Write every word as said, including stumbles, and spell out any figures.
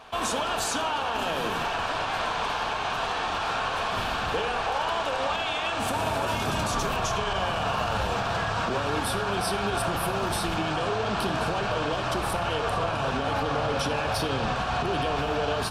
Left side. They're all the way in for a Ravens touchdown. Well, we've certainly seen this before, C D. No one can quite electrify a crowd like Lamar Jackson. Really don't know what else